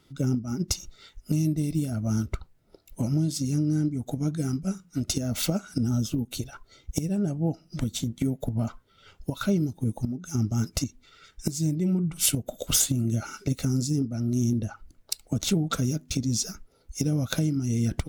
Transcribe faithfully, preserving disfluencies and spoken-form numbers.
gamba nti ngenda eri abantu. Omwezi yaŋŋambye okubagamba nti afa n'azuukira era nabo bwe kijja okuba. Wakayima kwe kumugamba nti nze ndi muddusi okukusinga, leka nze mba ŋŋenda. Wakiwuka yakkiriza era Wakayima ye yatu